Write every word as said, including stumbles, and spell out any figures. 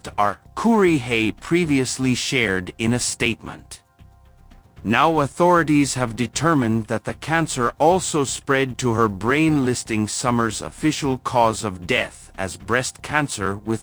are Kurihe previously shared in a statement. Now authorities have determined that the cancer also spread to her brain, listing Summer's official cause of death as breast cancer with